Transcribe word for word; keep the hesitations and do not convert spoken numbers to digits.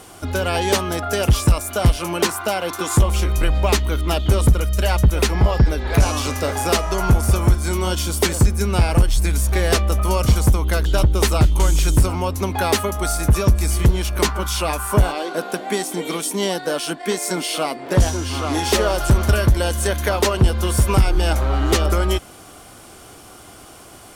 Это районный терш со стажем или старый тусовщик при бабках на пестрых тряпках и модных гаджетах. Задумался в одиночестве, сидя на Рочдельской. Это творчество когда-то закончится. В модном кафе посиделки с винишком под шофе. Это песни грустнее даже песен Шаде. Еще один трек для тех, кого нету с нами. Кто не